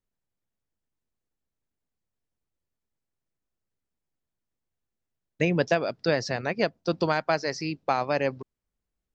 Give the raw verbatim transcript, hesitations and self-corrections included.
नहीं मतलब अब तो ऐसा है ना कि अब तो तुम्हारे पास ऐसी पावर है